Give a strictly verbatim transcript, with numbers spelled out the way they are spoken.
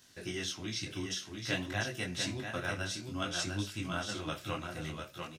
aquelles sol·licituds que, encara que han sigut pagades, no han sigut firmades electrònicament.